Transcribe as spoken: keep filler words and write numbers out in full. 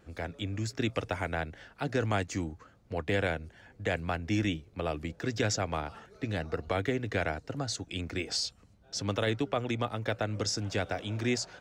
mengembangkan industri pertahanan agar maju, modern, dan mandiri melalui kerjasama dengan berbagai negara termasuk Inggris. Sementara itu, Panglima Angkatan Bersenjata Inggris,